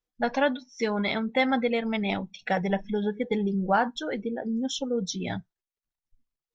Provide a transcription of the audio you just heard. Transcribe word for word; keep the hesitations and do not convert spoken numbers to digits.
La traduzione è un tema dell'ermeneutica, della filosofia del linguaggio e della gnoseologia.